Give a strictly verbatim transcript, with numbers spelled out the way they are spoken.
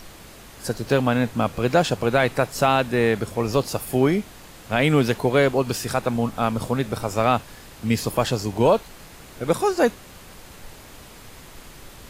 קצת יותר מעניינת מהפרידה, שהפרידה הייתה צעד בכל זאת צפוי. ראינו את זה קורה עוד בשיחת המכונית בחזרה מסופש הזוגות, ובכל זאת